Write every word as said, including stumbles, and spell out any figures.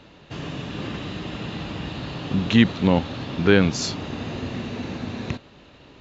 гипно дэнс